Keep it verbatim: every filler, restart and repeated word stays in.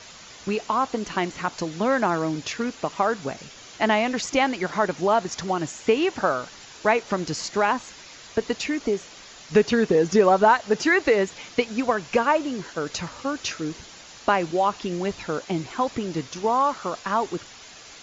We oftentimes have to learn our own truth the hard way. And I understand that your heart of love is to want to save her, right, from distress. But the truth is, the truth is, do you love that? The truth is that you are guiding her to her truth by walking with her and helping to draw her out with